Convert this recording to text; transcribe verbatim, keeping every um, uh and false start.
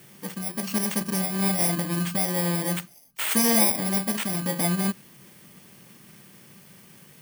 una persona naturalna da benestar, una persona totalmente